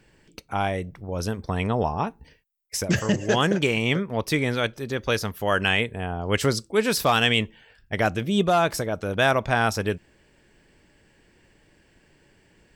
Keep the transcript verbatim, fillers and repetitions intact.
I wasn't playing a lot, except for one game. Well, two games. I did play some Fortnite, uh, which was which was fun. I mean, I got the V-Bucks, I got the Battle Pass, I did